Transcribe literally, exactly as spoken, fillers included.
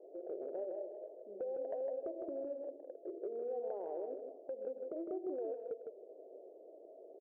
then also keep in your mind the distinctiveness